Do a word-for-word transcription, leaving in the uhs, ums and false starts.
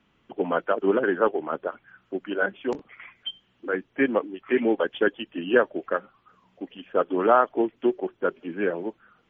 komata dollar eza komata population ba ite mitemo ba tiaki te ya koka kokisa dollar ko to ko stabiliser yango